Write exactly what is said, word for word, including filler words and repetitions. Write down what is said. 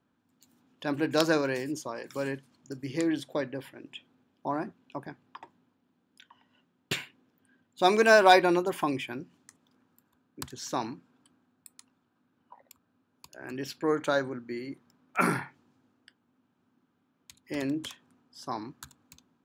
Template does have array inside, but it the behavior is quite different. All right, okay. So I'm gonna write another function, which is sum, and its prototype will be int sum.